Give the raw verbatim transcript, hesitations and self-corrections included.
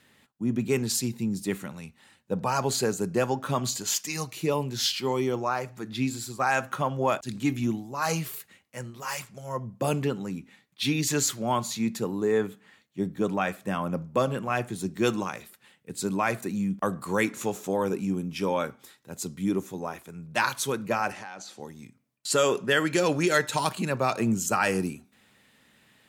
we begin to see things differently. The Bible says the devil comes to steal, kill, and destroy your life. But Jesus says, I have come what? To give you life and life more abundantly. Jesus wants you to live your good life now. An abundant life is a good life. It's a life that you are grateful for, that you enjoy. That's a beautiful life. And that's what God has for you. So there we go. We are talking about anxiety.